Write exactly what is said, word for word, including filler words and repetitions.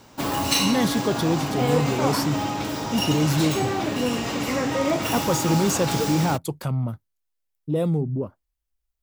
Nnenshiko chere echiche n'obi wee sị, "I kwuru eziokwu. Akwesịrị m isetịpụ ihe atụ ka mma. Lee m ugbu a."